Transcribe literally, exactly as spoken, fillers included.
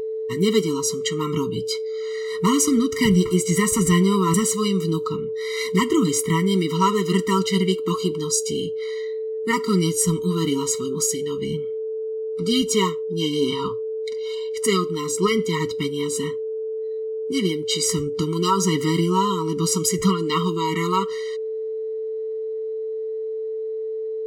A nevedela som, čo mám robiť. Mala som nutkanie ísť zasa za ňou a za svojim vnukom. Na druhej strane mi v hlave vrtal červík pochybností. Nakoniec som uverila svojmu synovi. Dieťa nie je jeho. Chce od nás len ťahať peniaze. Neviem, či som tomu naozaj verila, alebo som si to len nahovárala,